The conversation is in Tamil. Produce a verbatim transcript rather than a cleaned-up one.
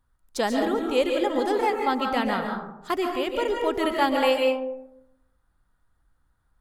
சந்துரு தேர்வுல முதல் ரேங்க் வாங்கிட்டானா? அதை பேப்பரில் போட்டு இருக்காங்களே.